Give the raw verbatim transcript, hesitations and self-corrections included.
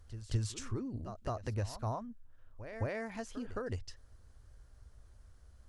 "'Tis true," thought the Gascon. "Where has he heard it?"